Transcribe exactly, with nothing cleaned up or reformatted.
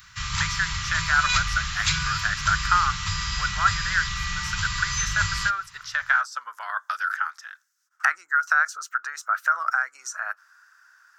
Make sure you check out our website at e growth hacks dot com, when while you're there, you can listen to previous episodes and check out some of our other content. Aggie Growth Hacks was produced by fellow Aggies at